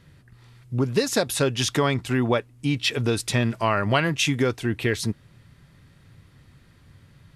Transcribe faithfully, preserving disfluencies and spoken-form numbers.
With this episode, just going through what each of those ten are, and why don't you go through, Kirsten?